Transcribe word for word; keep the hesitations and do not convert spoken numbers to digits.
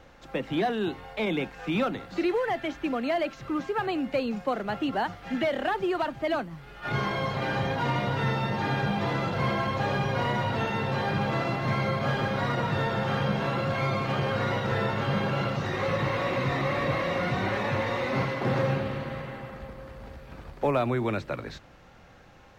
Especial Elecciones. Tribuna testimonial exclusivamente informativa de Radio Barcelona. Hola, muy buenas tardes.